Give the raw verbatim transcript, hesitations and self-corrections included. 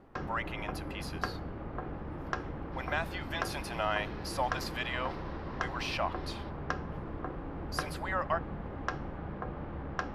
breaking into pieces. When Matthew, Vincent, and I saw this video, we were shocked. Since we are art